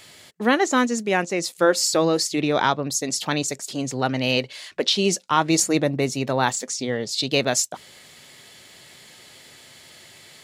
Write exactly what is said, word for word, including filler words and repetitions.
Renaissance is Beyoncé's first solo studio album since twenty sixteen's Lemonade, but she's obviously been busy the last six years. She gave us the